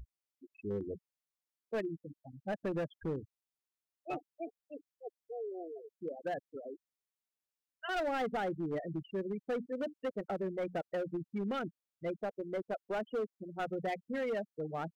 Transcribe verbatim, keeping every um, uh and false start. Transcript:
Surely. What do you think, Tom? I say that's true. Yeah, that's right. Not a wise idea, and be sure to replace your lipstick and other makeup every few months. Makeup and makeup brushes can harbor bacteria, so wash